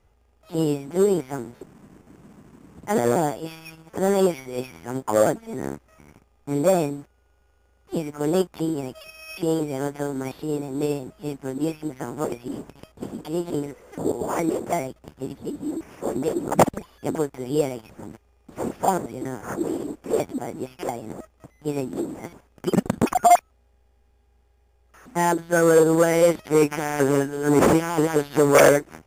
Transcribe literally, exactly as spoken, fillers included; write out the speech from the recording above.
he's doing some, I don't know, I don't know if there's some code, you know, and then he's connecting like things and auto machine, and then he's producing some voice, he's clicking one letter, like, he's clicking, and then you're able to hear like some, some sounds, you know, yes, but this guy, you know, he's a genius. Absolute waste because it doesn't work.